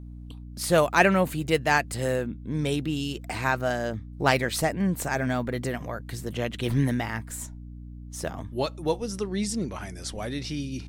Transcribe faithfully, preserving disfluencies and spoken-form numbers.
So I don't know if he did that to maybe have a lighter sentence. I don't know, but it didn't work because the judge gave him the max. So what what was the reasoning behind this? Why did he